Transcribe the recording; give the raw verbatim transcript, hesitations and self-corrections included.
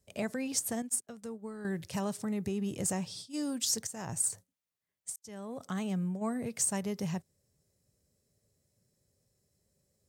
every sense of the word, California Baby is a huge success. Still, I am more excited to have